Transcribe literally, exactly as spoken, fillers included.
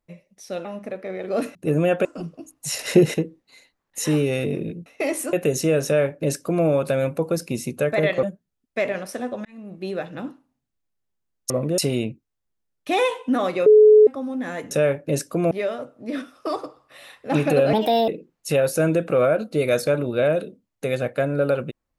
Solo creo que vi algo de Es muy ape- Sí, eh, eso. te decía, o sea, es como también un poco exquisita acá de Pero, Colombia. pero no se la comen vivas, ¿no? Sí, ¿Qué? No, yo no como nada. o sea, es como Yo, yo, la verdad que literalmente, si ya están de probar, llegas al lugar, te sacan la larva.